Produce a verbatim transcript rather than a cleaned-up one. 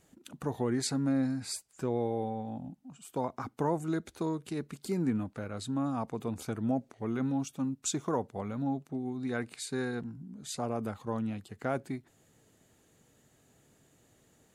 προχωρήσαμε στο, στο απρόβλεπτο και επικίνδυνο πέρασμα από τον θερμό πόλεμο στον ψυχρό πόλεμο που διάρκησε σαράντα χρόνια και κάτι.